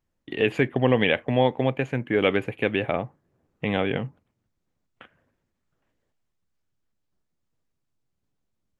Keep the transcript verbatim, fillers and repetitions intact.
¿Ese cómo lo miras? ¿Cómo, cómo te has sentido las veces que has viajado en avión?